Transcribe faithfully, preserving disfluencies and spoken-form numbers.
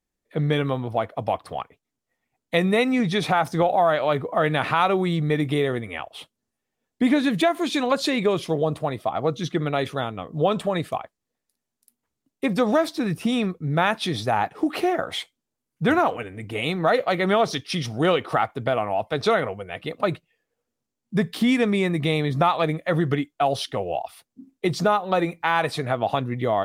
a minimum of like a buck twenty. And then you just have to go, all right, like, all right, now how do we mitigate everything else? Because if Jefferson, let's say he goes for one twenty-five, let's just give him a nice round number, one twenty-five. If the rest of the team matches that, who cares? They're not winning the game, right? Like, I mean, unless the Chiefs really crap the bet on offense, they're not going to win that game. Like, the key to me in the game is not letting everybody else go off. It's not letting Addison have one hundred yards.